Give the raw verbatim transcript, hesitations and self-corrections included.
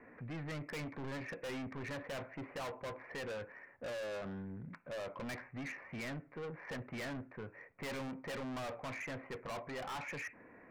Dizem que a inteligência, a inteligência artificial pode ser, uh, uh, como é que se diz, ciente, sentiente, ter, um, ter uma consciência própria. Achas